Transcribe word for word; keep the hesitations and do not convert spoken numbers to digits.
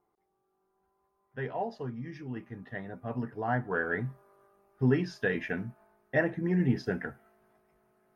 They also usually contain a public library, police station, and a community center.